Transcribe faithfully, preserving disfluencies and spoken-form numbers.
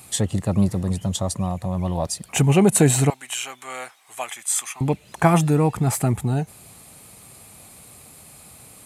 Jeszcze kilka dni to będzie ten czas na tą ewaluację. Czy możemy coś zrobić, żeby walczyć z suszą? Bo każdy rok następny